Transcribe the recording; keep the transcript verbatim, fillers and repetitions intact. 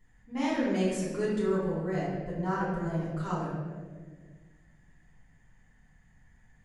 Madder makes a good durable red, but not a brilliant color.